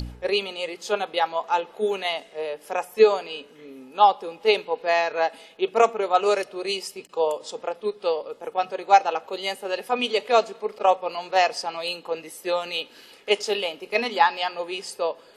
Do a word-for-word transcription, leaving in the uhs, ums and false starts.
Rimini Riccione abbiamo alcune eh, frazioni mh, note un tempo per il proprio valore turistico, soprattutto per quanto riguarda l'accoglienza delle famiglie, che oggi purtroppo non versano in condizioni eccellenti, che negli anni hanno visto